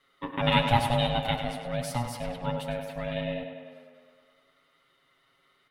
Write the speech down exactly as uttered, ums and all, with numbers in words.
And I guess when you look at his voice, it says one, two, three.